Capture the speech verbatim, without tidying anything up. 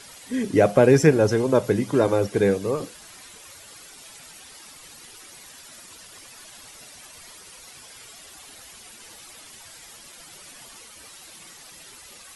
Y aparece en la segunda película más, creo, ¿no?